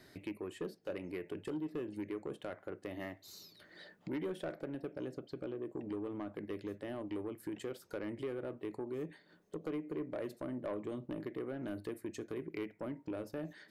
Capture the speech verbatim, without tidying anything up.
की कोशिश करेंगे। तो जल्दी से इस वीडियो को स्टार्ट करते हैं। वीडियो स्टार्ट करने से पहले सबसे पहले देखो ग्लोबल मार्केट देख लेते हैं। और ग्लोबल फ्यूचर्स करंटली अगर आप देखोगे तो करीब करीब बाईस पॉइंट डाउ जोन्स नेगेटिव है, नैस्डैक फ्यूचर करीब आठ पॉइंट प्लस है।